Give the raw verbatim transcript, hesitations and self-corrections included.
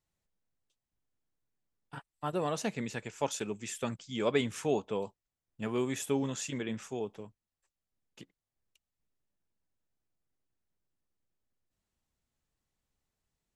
Ah, Madonna, lo sai che mi sa che forse l'ho visto anch'io? Vabbè, in foto. Ne avevo visto uno simile in foto. Che-